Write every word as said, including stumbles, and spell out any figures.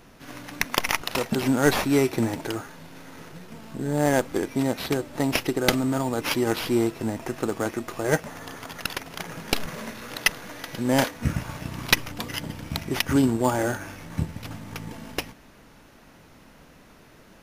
Up is an R C A connector. Right up there. If you see that thing sticking out in the middle, that's the R C A connector for the record player. And that is green wire.